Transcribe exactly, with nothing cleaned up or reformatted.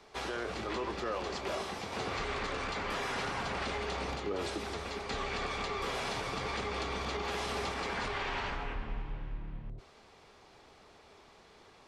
And the little girl as well. Where's the girl?